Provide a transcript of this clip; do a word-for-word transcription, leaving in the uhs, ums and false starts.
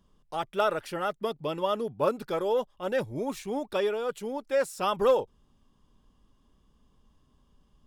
આટલા રક્ષણાત્મક બનવાનું બંધ કરો અને હું શું કહી રહ્યો છું તે સાંભળો.